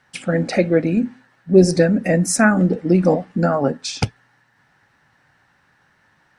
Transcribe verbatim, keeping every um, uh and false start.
for integrity, wisdom, and sound legal knowledge.